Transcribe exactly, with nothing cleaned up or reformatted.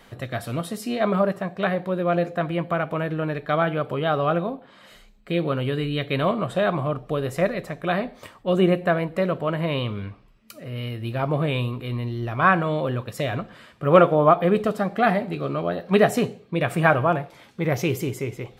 En este caso, no sé si a lo mejor este anclaje puede valer también para ponerlo en el caballo apoyado o algo, que bueno, yo diría que no, no sé, a lo mejor puede ser este anclaje, o directamente lo pones en, eh, digamos, en, en la mano o en lo que sea, ¿no? Pero bueno, como he visto este anclaje, digo, no vaya... Mira, sí, mira, fijaros, ¿vale? Mira, sí, sí, sí, sí.